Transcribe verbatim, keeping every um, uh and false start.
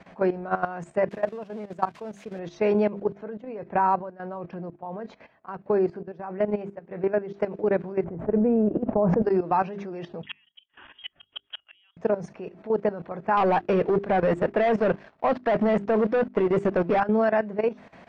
kojima se predloženim zakonskim rešenjem utvrđuje pravo na novčanu pomoć, a koji su državljani sa prebivalištem u Republici Srbiji i posjeduju važeću ličnu elektronski putem portala e-uprave za Trezor od petnaestog do tridesetog januara dve hiljade